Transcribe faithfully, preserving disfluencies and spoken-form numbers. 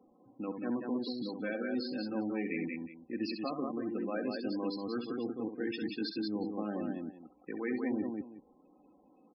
No chemicals, no batteries, and no weighting. It is probably the lightest and most versatile filtration system you'll find. It weighs only